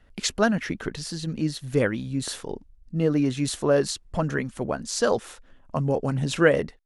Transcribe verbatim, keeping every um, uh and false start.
Explanatory criticism is very useful, nearly as useful as pondering for oneself on what one has read.